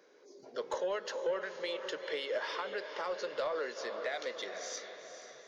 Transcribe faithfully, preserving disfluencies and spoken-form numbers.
The court ordered me to pay a hundred thousand dollars in damages.